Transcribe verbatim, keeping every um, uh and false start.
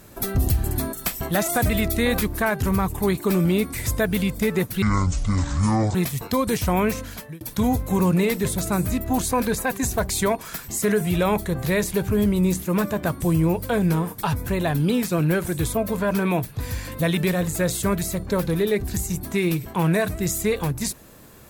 La stabilité du cadre macroéconomique, stabilité des prix et du taux de change, le tout couronné de soixante-dix pour cent de satisfaction, c'est le bilan que dresse le Premier ministre Matata Ponyo un an après la mise en œuvre de son gouvernement. La libéralisation du secteur de l'électricité en R D C en discussion